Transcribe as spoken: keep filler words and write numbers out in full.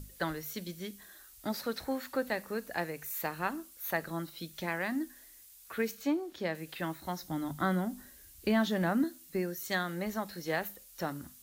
dans le C B D, on se retrouve côte à côte avec Sarah, sa grande fille Karen, Christine, qui a vécu en France pendant un an, et un jeune homme, mais aussi un mésenthousiaste, Tom.